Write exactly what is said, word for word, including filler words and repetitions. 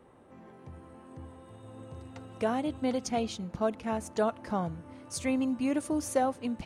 guided meditation podcast dot com, streaming beautiful self-empowerment